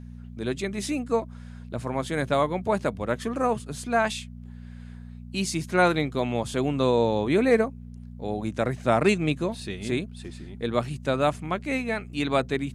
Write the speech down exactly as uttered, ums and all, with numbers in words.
Del ochenta y cinco, la formación estaba compuesta por Axl Rose, Slash, Izzy Stradlin como segundo violero o guitarrista rítmico, sí, ¿sí? Sí, sí. El bajista Duff McKagan y el baterista